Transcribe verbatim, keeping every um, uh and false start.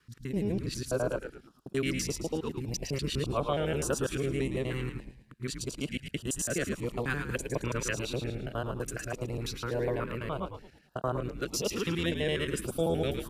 Um, the social media is the form of